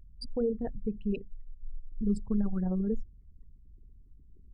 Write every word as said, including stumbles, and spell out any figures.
cuenta de que los colaboradores